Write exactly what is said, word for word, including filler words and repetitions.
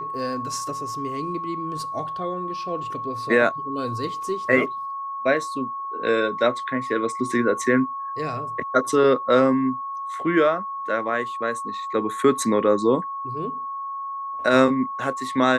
äh, das ist das, was mir hängen geblieben ist, Octagon geschaut. Ich glaube, das war ja. neunundsechzig. Ne? Ey, weißt du, äh, dazu kann ich dir etwas Lustiges erzählen. Ja. Ich hatte ähm, früher, da war ich, weiß nicht, ich glaube vierzehn oder so, mhm. ähm, hatte ich mal